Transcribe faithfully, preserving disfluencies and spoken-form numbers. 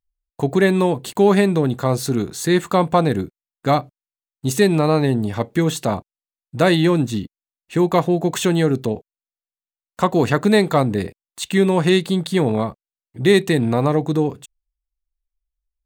国連の気候変動に関する政府間パネルがにせんななねんに発表しただいよん次評価報告書によると、過去ひゃくねんかんで地球の平均気温は れいてんななろくど